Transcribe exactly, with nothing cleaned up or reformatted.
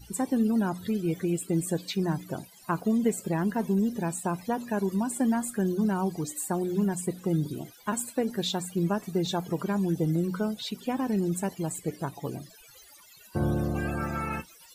Înțeată în luna aprilie că este însărcinată. Acum despre Anca Dumitra s-a aflat că ar urma să nască în luna august sau în luna septembrie, astfel că și-a schimbat deja programul de muncă și chiar a renunțat la spectacole.